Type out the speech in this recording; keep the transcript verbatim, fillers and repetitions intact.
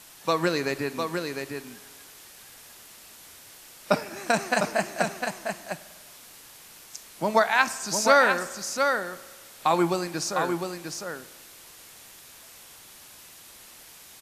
But really they didn't. But really they didn't. When we're asked to when serve, we're asked to serve, are we willing to serve? Are we willing to serve?